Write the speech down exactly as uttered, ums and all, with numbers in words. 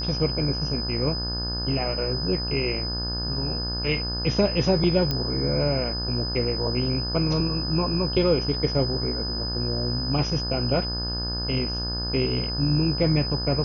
mucha suerte en ese sentido. Y la verdad es de que no, eh, esa, esa vida aburrida como que de godín, bueno, no, no, no quiero decir que sea aburrida, sino como más estándar, este, nunca me ha tocado